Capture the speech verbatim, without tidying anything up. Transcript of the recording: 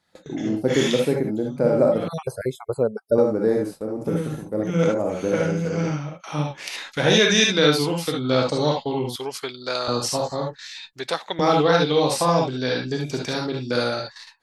وفاكر نفسك ان انت لا ده في ناس عايشه مثلا من ثمان مدارس، فاهم؟ وانت مش واخد بالك انت طالع ازاي وعايش ازاي. آه. فهي دي ظروف التنقل وظروف السفر بتحكم على الواحد اللي هو صعب اللي اللي انت تعمل